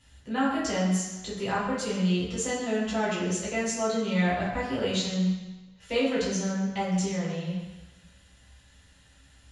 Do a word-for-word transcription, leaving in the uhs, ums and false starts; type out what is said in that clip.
The malcontents took the opportunity to send home charges against Laudonnière of peculation, favoritism, and tyranny.